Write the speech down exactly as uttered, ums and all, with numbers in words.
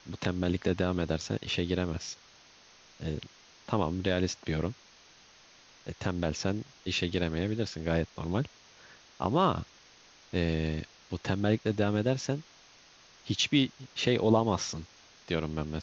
Bu tembellikle devam edersen işe giremezsin. E, tamam, realist bir yorum. E, tembelsen işe giremeyebilirsin, gayet normal. Ama e, bu tembellikle devam edersen hiçbir şey olamazsın diyorum ben mesela.